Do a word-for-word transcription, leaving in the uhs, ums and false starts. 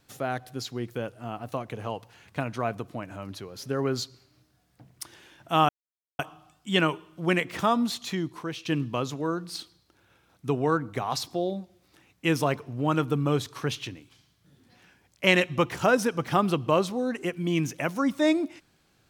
fact this week that uh, I thought could help kind of drive the point home to us. There was, uh, you know, when it comes to Christian buzzwords, the word gospel is like one of the most Christian-y. And it because it becomes a buzzword, it means everything.